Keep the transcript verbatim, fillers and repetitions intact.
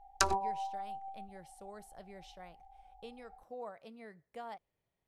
your strength and your source of your strength, in your core, in your gut.